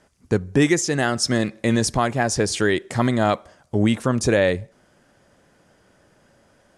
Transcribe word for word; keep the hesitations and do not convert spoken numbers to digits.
The biggest announcement in this podcast history coming up a week from today.